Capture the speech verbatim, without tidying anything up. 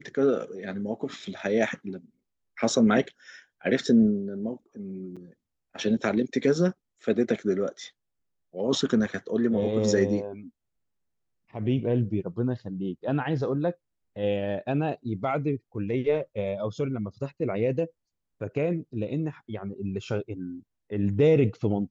كده يعني مواقف في الحياة اللي حصل معاك، عرفت إن الموقف إن عشان اتعلمت كذا فادتك دلوقتي، وواثق إنك هتقول لي مواقف زي دي. آم، حبيب قلبي ربنا يخليك. انا عايز اقول لك، آه، انا بعد الكليه، آه، او سوري، لما فتحت العياده، فكان لان ح- يعني اللي شا... ال- الدارج في